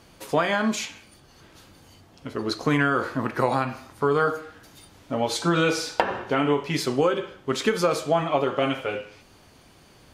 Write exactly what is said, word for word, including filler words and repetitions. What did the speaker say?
flange. If it was cleaner, it would go on further. Then we'll screw this down to a piece of wood, which gives us one other benefit.